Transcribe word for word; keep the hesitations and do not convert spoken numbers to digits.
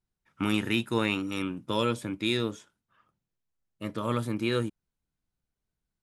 muy rico en, en todos los sentidos, en todos los sentidos.